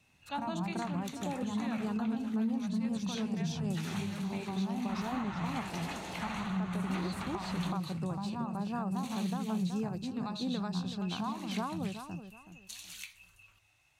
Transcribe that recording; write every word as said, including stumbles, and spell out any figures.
Картошка я на конечно решение. Уважаемый папа, который меня слушает, папа дочери, пожалуйста, когда вам девочка или ваша жена жалуется,